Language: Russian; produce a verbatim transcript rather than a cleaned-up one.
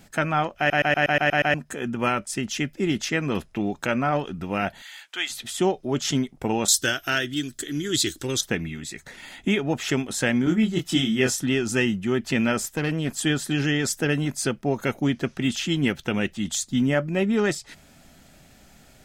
канал двадцать четыре, Channel два, канал два. То есть все очень просто. А Wink Music просто Music. И, в общем, сами увидите, если зайдете на страницу. Если же страница по какой-то причине автоматически не обновилась,